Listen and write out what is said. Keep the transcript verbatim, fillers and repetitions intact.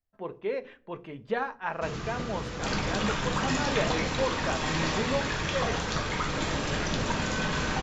¿Por qué? Porque ya arrancamos Caminando por Samaria, el podcast número tres.